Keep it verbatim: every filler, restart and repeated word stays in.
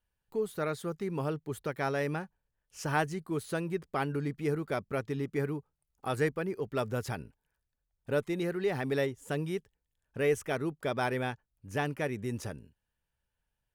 को सरस्वती महल पुस्तकालयमा शाहजीको सङ्गीत पाण्डुलिपिहरूका प्रतिलिपिहरू अझै पनि उपलब्ध छन् र तिनीहरूले हामीलाई सङ्गीत र यसका रूपका बारेमा जानकारी दिन्छन्।